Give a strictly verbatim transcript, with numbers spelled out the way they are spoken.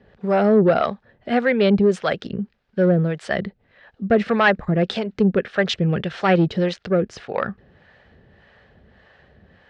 Well, well, every man to his liking, the landlord said. But for my part, I can't think what Frenchmen want to fly at each other's throats for.